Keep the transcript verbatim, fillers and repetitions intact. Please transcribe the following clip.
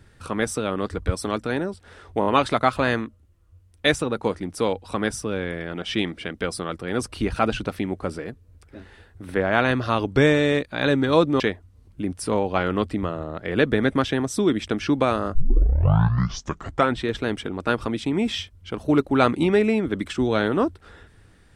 חמש עשרה רעיונות לפרסונל טריינרס. הוא אמר שלקח להם עשר דקות למצוא חמש עשרה אנשים שהם פרסונל טריינרס, כי אחד השותפים הוא כזה. כן. והיה להם הרבה, היה להם מאוד מאוד קשה למצוא רעיונות עם האלה. באמת מה שהם עשו, הם השתמשו בליסט הקטן שיש להם של מאתיים וחמישים איש, שלחו לכולם אימיילים וביקשו רעיונות,